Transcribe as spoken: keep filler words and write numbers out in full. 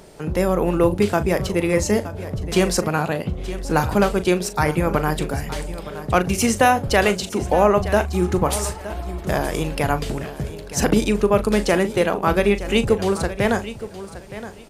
जानते हैं और उन लोग भी काफ़ी अच्छी तरीके से जेम्स बना रहे हैं, लाखों लाखों जेम्स आईडी में बना चुका है। और this is the challenge to all of the YouTubers in carrom pool. सभी यूट्यूबर को मैं चैलेंज दे रहा हूँ, अगर ये ट्रिक बोल सकते हैं ना